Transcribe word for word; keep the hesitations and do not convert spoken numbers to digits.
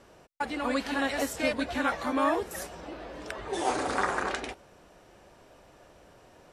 And we cannot escape, we cannot come out.